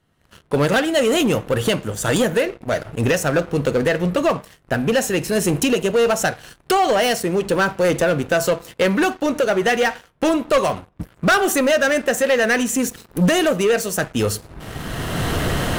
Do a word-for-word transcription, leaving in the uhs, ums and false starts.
Como el rally navideño, por ejemplo, ¿sabías de él? Bueno, ingresa a blog punto capital punto com. También las elecciones en Chile, ¿qué puede pasar? Todo eso y mucho más puedes echar un vistazo en blog punto capitalia punto com. Vamos inmediatamente a hacer el análisis de los diversos activos.